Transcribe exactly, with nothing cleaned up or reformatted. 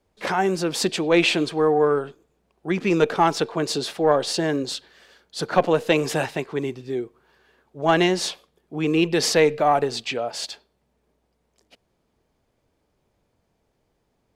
kinds of situations where we're reaping the consequences for our sins, there's a couple of things that I think we need to do. One is we need to say God is just.